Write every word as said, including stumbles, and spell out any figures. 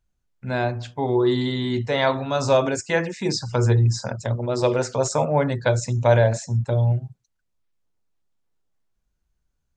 né? Tipo, e tem algumas obras que é difícil fazer isso, né? Tem algumas obras que elas são únicas, assim, parece. Então,